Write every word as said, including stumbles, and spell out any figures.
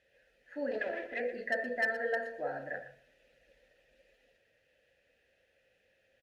Fu inoltre il capitano della squadra.